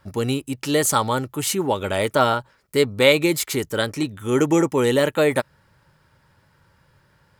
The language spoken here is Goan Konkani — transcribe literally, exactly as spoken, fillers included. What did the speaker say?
कंपनी इतलें सामान कशी वगडायता तें बॅगेज क्षेत्रांतली गडबड पळयल्यार कळटा.